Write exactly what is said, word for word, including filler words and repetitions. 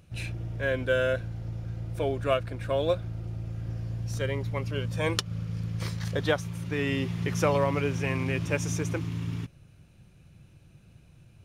and uh, four-wheel drive controller. Settings one through to ten. Adjusts the accelerometers in the Tessa system.